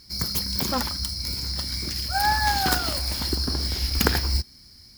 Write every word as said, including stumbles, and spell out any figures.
Bak.